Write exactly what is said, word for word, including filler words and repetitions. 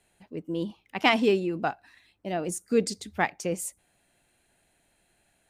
with me. I can't hear you, but you know, it's good to practice.